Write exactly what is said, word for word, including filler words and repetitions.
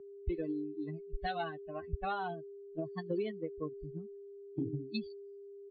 pero la, estaba, estaba, estaba trabajando bien deportes, ¿no? Y